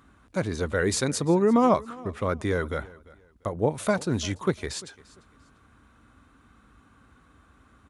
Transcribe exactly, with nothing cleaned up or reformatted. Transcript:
"That is a very sensible remark," replied the ogre. "But what fattens you quickest?"